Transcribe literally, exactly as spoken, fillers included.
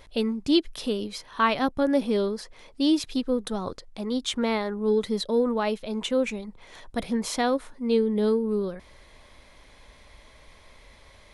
In deep caves, high up on the hills, these people dwelt, and each man ruled his own wife and children, but himself knew no ruler.